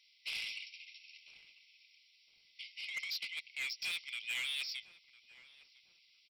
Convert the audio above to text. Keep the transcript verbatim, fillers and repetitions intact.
Is definitely awesome.